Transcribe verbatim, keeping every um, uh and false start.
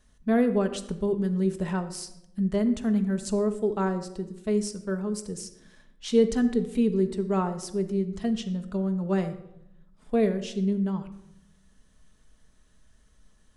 Mary watched the boatman leave the house, and then turning her sorrowful eyes to the face of her hostess, she attempted feebly to rise with the intention of going away, where she knew not.